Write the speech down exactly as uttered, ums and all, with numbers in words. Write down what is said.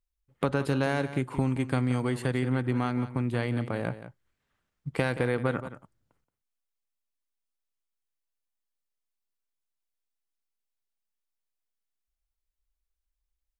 पता चला यार कि खून की कमी हो गई शरीर में, दिमाग में खून जा ही ना पाया। क्या करे पर।